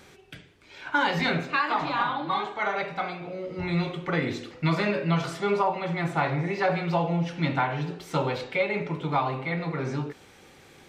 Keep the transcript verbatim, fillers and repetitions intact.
Ah, gente, calma, calma. Vamos parar aqui também um, um minuto para isto. Nós, ainda, nós recebemos algumas mensagens e já vimos alguns comentários de pessoas, quer em Portugal e quer no Brasil,